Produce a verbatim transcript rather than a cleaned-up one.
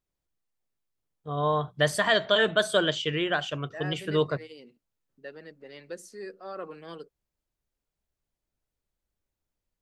اه، ده الساحل الطيب بس ولا الشرير؟ عشان ما ده تاخدنيش في بين دوكك. البنين، ده بين البنين بس اقرب ان هو لل-